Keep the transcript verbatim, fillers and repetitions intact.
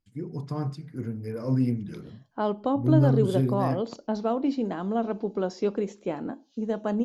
El poble de Riudecols es va originar amb la repoblació cristiana i depenia